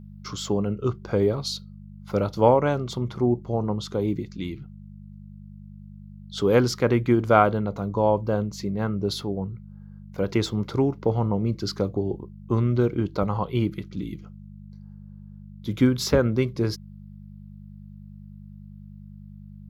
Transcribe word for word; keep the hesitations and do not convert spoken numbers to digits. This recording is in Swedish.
Människosonen upphöjas för att var och en som tror på honom ska ha evigt liv. Så älskade Gud världen att han gav den sin enda son för att de som tror på honom inte ska gå under utan ha evigt liv. Ty Gud sände inte